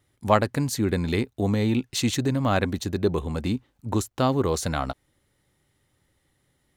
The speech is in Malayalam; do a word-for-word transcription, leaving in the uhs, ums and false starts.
വടക്കൻ സ്വീഡനിലെ ഉമേയിൽ ശിശുദിനം ആരംഭിച്ചതിന്റെ ബഹുമതി ഗുസ്താവ് റോസനാണ്.